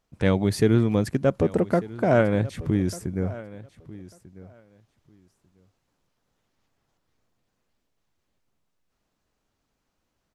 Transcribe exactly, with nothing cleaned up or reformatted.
Tem alguns seres humanos que dá pra trocar com o cara, né? Tipo isso, entendeu?